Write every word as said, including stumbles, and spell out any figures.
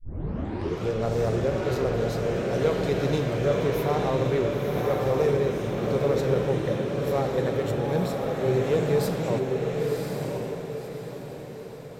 La realitat és la que és. Allò que tenim, allò que fa el riu, allò que l'Ebre i tota la seva conca fa en aquests moments, jo diria que és el